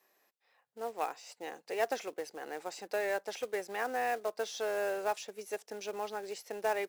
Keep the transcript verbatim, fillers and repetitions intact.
No właśnie, to ja też lubię zmiany. Właśnie to ja też lubię zmiany, bo też e, zawsze widzę w tym, że można gdzieś z tym dalej